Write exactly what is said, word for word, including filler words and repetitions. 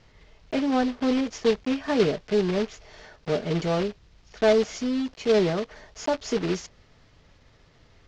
Anyone who needs to pay higher premiums will enjoy transitional subsidies